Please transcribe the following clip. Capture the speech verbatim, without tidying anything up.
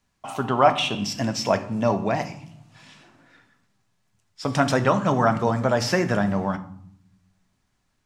for directions, and it's like, no way. Sometimes I don't know where I'm going, but I say that I know where I'm going.